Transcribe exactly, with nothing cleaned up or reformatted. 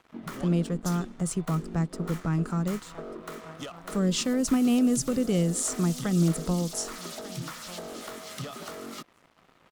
the Major thought as he walked back to Woodbine Cottage. For as sure as my name is what it is, my friend means a bolt.